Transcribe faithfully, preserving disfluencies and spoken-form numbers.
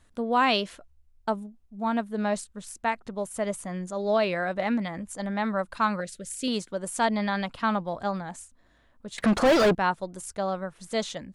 the wife of one of the most respectable citizens, a lawyer of eminence and a member of Congress, was seized with a sudden and unaccountable illness, which completely baffled the skill of her physicians.